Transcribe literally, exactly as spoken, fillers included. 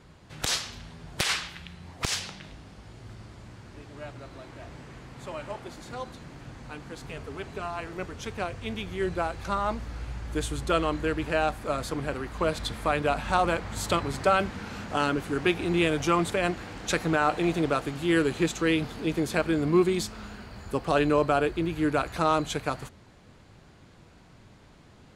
You can wrap it up like that. So I hope this has helped. I'm Chris Camp, the whip guy. Remember, check out indie gear dot com. This was done on their behalf. Uh, someone had a request to find out how that stunt was done. Um, if you're a big Indiana Jones fan, check them out. Anything about the gear, the history, anything that's happening in the movies, they'll probably know about it. indie gear dot com. Check out the